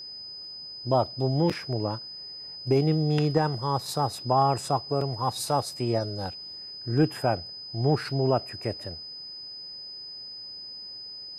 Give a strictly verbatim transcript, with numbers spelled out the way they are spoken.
Bak bu muşmula benim midem hassas, bağırsaklarım hassas diyenler lütfen muşmula tüketin.